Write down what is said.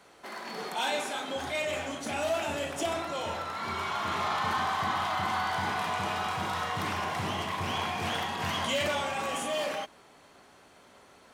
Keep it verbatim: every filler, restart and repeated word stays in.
A esas mujeres luchadoras del Chaco. Quiero agradecer